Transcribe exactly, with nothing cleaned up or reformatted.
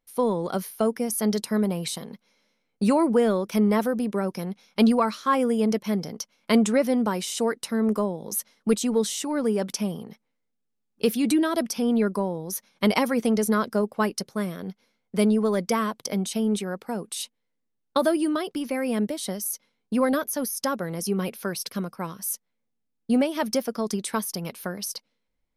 full of focus and determination. Your will can never be broken, and you are highly independent and driven by short-term goals, which you will surely obtain. If you do not obtain your goals and everything does not go quite to plan, then you will adapt and change your approach. Although you might be very ambitious, you are not so stubborn as you might first come across. You may have difficulty trusting at first.